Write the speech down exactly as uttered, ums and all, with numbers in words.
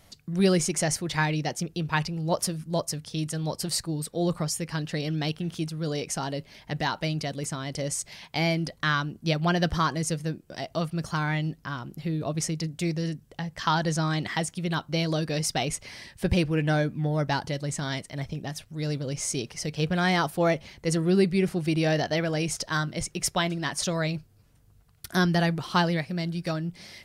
really successful charity that's impacting lots of lots of kids and lots of schools all across the country and making kids really excited about being deadly scientists. And um, yeah, one of the partners of the of McLaren, um, who obviously did do the uh, car design, has given up their logo space for people to know more about deadly science, and I think that's really really sick. So keep an eye out for it. There's a really beautiful video that they released um, explaining that story. Um, that I highly recommend you go and